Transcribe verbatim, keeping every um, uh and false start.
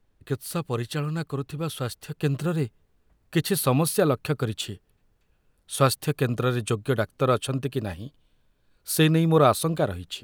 ଚିକିତ୍ସା ପରିଚାଳନା କରୁଥିବା ସ୍ୱାସ୍ଥ୍ୟ କେନ୍ଦ୍ରରେ କିଛି ସମସ୍ୟା ଲକ୍ଷ୍ୟ କରିଛି। ସ୍ୱାସ୍ଥ୍ୟ କେନ୍ଦ୍ରରେ ଯୋଗ୍ୟ ଡାକ୍ତର ଅଛନ୍ତି କି ନାହିଁ, ସେ ନେଇ ମୋର ଆଶଙ୍କା ରହିଛି।